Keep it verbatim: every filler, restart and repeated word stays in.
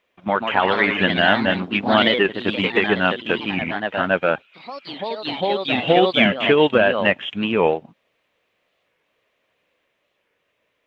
more calories in them, and we wanted it to be big enough to be kind of a hold you, hold you, hold you till that next meal.